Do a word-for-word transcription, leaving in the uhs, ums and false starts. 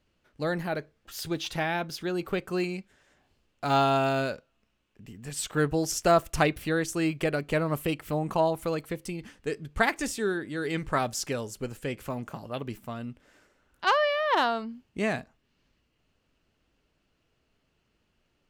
learn how to switch tabs really quickly, uh, the scribble stuff, type furiously, get a, get on a fake phone call for like fifteen. The, practice your, your improv skills with a fake phone call. That'll be fun. Oh, yeah. Yeah.